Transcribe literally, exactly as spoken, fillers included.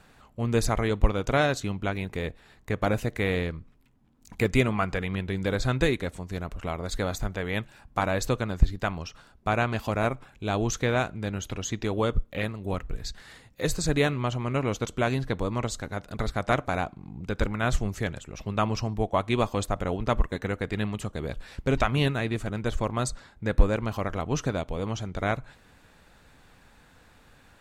un desarrollo por detrás y un plugin que, que parece que, que tiene un mantenimiento interesante y que funciona, pues la verdad es que bastante bien para esto que necesitamos, para mejorar la búsqueda de nuestro sitio web en WordPress. Estos serían más o menos los tres plugins que podemos rescatar para determinadas funciones. Los juntamos un poco aquí bajo esta pregunta porque creo que tienen mucho que ver. Pero también hay diferentes formas de poder mejorar la búsqueda. Podemos entrar